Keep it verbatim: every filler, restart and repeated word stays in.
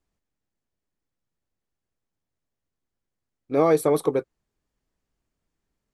No, estamos completamente